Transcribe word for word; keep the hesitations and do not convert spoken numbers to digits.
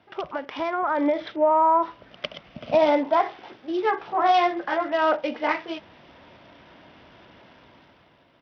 Put my panel on this wall, and that's these are plans. I don't know exactly